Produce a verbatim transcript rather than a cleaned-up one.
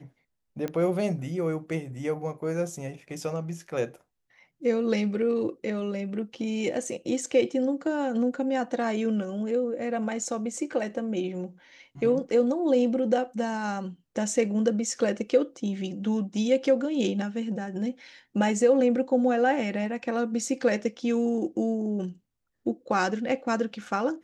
Depois eu vendi ou eu perdi alguma coisa assim, aí fiquei só na bicicleta. Eu lembro, eu lembro que, assim, skate nunca, nunca me atraiu, não. Eu era mais só bicicleta mesmo. Eu, Uhum. eu não lembro da, da, da segunda bicicleta que eu tive, do dia que eu ganhei, na verdade, né? Mas eu lembro como ela era. Era aquela bicicleta que o, o, o quadro, é quadro que fala?